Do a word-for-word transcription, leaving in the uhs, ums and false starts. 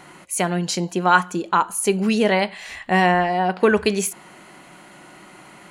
siano incentivati a seguire eh, quello che gli